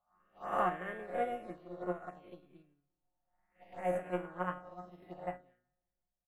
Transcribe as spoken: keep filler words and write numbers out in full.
พ่อนั้นก็ได้อยู่ปกติดีใครจะเป็นว่าว่าคิดแบบ